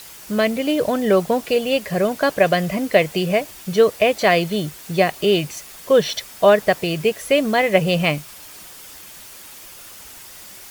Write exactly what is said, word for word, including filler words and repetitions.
मंडली उन लोगों के लिए घरों का प्रबंधन करती है जो एच आई वी या एड्स, कुष्ठ और तपेदिक से मर रहे हैं।